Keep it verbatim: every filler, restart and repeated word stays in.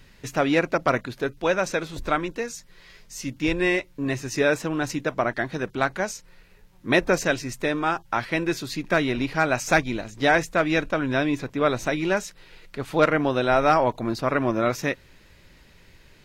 Está abierta para que usted pueda hacer sus trámites. Si tiene necesidad de hacer una cita para canje de placas, métase al sistema, agende su cita y elija Las Águilas. Ya está abierta la unidad administrativa Las Águilas, que fue remodelada o comenzó a remodelarse